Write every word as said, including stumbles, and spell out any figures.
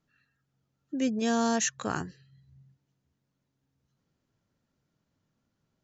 бедняжка